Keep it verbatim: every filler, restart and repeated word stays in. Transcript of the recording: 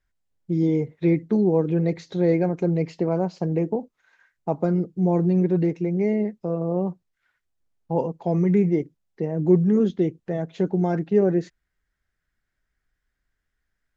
ये red to, और जो नेक्स्ट रहेगा मतलब नेक्स्ट डे वाला संडे को अपन मॉर्निंग में तो देख लेंगे, कॉमेडी देखते हैं, गुड न्यूज देखते हैं अक्षय कुमार की, और इस